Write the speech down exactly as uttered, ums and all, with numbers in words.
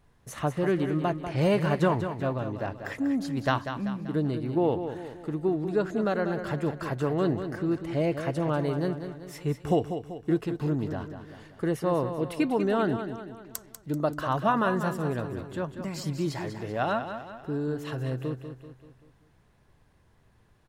사세를 이른바 대가정이라고 합니다. 큰 집이다. 이런 얘기고, 그리고 우리가 흔히 말하는 가족, 가정은 그 대가정 안에 있는 세포, 이렇게 부릅니다. 그래서 어떻게 보면 이른바 가화만사성이라고 그랬죠. 네. 집이 잘 돼야 그 사회도